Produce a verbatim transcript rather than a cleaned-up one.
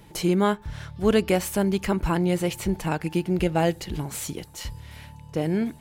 Thema wurde gestern die Kampagne sechzehn Tage gegen Gewalt lanciert. Denn